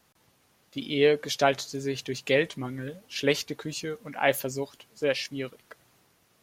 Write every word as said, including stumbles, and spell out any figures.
Die Ehe gestaltete sich durch Geldmangel, schlechte Küche und Eifersucht sehr schwierig.